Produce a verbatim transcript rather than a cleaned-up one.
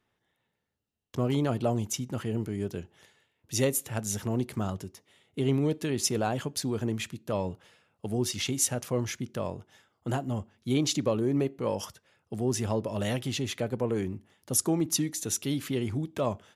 Marina hat lange Zeit nach ihrem Bruder. Bis jetzt hat er sich noch nicht gemeldet. Ihre Mutter ist sie allein besuchen im Spital, obwohl sie Schiss hat vor dem Spital. Und hat noch jenste Ballone mitgebracht, obwohl sie halb allergisch ist gegen Ballone. Das Gummizeugs, das greift ihre Haut an,